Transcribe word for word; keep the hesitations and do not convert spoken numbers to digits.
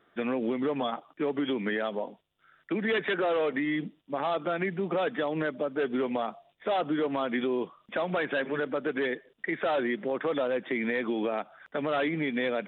ကျွန်တော်ဝင်ပြီးတော့မှပြောပြလို့မရပါဘူးဒုတိယချက်ကတော့ဒီမဟာတန်တိဒုက္ခအကြောင်းနဲ့ပတ်သက်ပြီးတော့မှစပြီးတော့မှဒီလိုအကြောင်းပိုင်ဆိုင်မှုနဲ့ပတ်သက်တဲ့ကိစ္စတွေပေါ်ထွက်လာတဲ့ချိန်လေးကိုကသမ္မတကြီးအနေနဲ့က